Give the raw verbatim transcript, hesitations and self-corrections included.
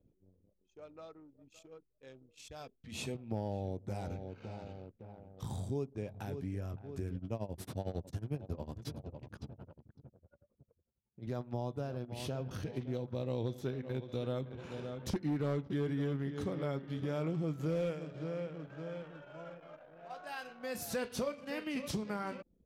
انشالله روزی شد امشب پیش مادر خود ابی عبدالله فاطمه دعاتون میکنم. میگم مادر امشب خیلی ها برای حسینت دارم تو ایران گریه میکنم. میگن حسین مادر مثل تو نمیتونن